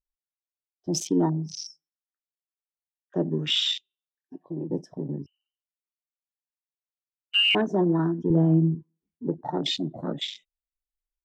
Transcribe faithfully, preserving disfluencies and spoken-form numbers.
Ton silence, ta bouche, apprenez d'être heureuse. Moins en moins, dit la haine, de proche en proche.